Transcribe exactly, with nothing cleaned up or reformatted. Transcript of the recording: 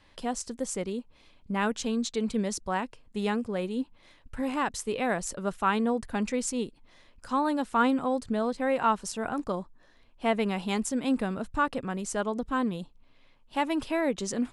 Cast of the city, now changed into Miss Black, the young lady, perhaps the heiress of a fine old country seat, calling a fine old military officer uncle, having a handsome income of pocket money settled upon me, having carriages and